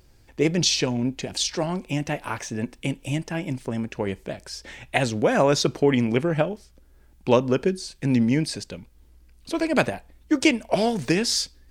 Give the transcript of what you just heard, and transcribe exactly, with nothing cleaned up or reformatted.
They've been shown to have strong antioxidant and anti-inflammatory effects, as well as supporting liver health, blood lipids, and the immune system. So think about that. You're getting all this